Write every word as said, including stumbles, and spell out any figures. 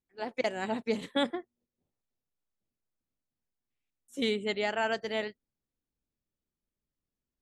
Las piernas, las piernas. Sí, sería raro tener,